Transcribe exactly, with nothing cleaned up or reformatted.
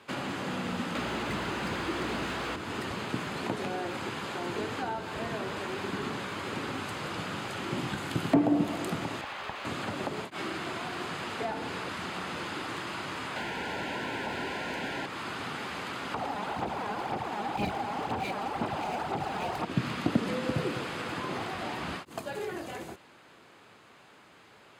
Shoulders up and open. Yeah.